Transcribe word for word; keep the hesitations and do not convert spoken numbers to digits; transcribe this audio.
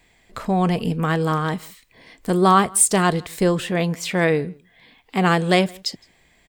corner in my life, the light started filtering through, and I left